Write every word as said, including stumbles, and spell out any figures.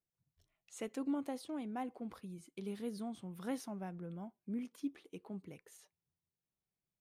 Cette augmentation est mal comprise et les raisons sont vraisemblablement multiples et complexes.